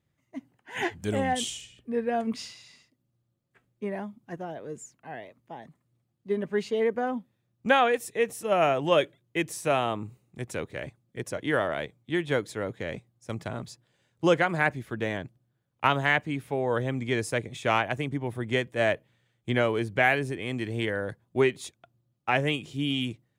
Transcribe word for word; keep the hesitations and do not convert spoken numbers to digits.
and, you know, I thought it was all right, fine. Didn't appreciate it, Bo? No, it's it's uh look, it's um it's okay. It's uh, you're all right. Your jokes are okay sometimes. Look, I'm happy for Dan. I'm happy for him to get a second shot. I think people forget that, you know, as bad as it ended here, which I think he